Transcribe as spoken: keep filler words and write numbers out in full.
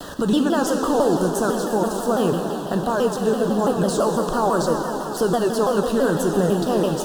But even as a coal that sends forth flame, and by its vivid whiteness overpowers it, so that its own appearance it maintains,